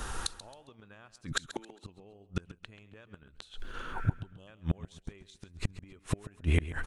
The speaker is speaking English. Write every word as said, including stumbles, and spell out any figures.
All the monastic schools of old that attained eminence will demand more space than can be afforded here.